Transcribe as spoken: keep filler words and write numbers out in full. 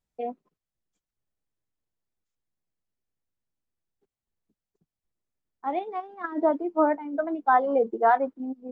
है। अरे नहीं, आ जाती, थोड़ा टाइम तो मैं निकाल ही लेती यार, इतनी